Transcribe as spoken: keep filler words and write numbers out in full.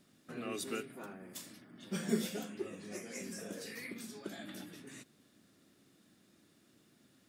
Who knows, but...